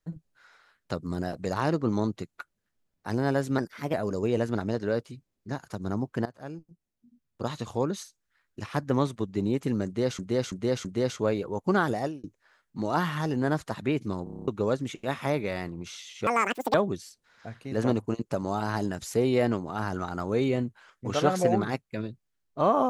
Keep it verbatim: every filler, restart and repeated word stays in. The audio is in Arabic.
طب ما انا بالعقل بالمنطق، هل انا لازم حاجه اولويه لازم اعملها دلوقتي؟ لا، طب ما انا ممكن اتقل براحتي خالص لحد ما اظبط دنيتي الماديه شويه شويه شويه شويه، واكون على الاقل مؤهل ان انا افتح بيت. ما هو الجواز مش اي حاجه يعني، مش اتجوز. اكيد لازم أن طبعا. يكون انت مؤهل نفسيا ومؤهل معنويا، ده اللي انا والشخص اللي بقوله. معاك كمان. اه.